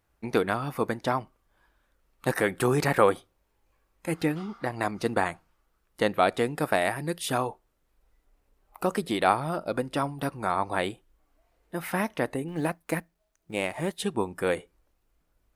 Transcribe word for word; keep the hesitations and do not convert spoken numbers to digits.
tụi nó vào bên trong. Nó gần chui ra rồi. Cái trứng đang nằm trên bàn. Trên vỏ trứng có vẻ nứt sâu. Có cái gì đó ở bên trong đang ngọ nguậy. Nó phát ra tiếng lách cách, nghe hết sức buồn cười.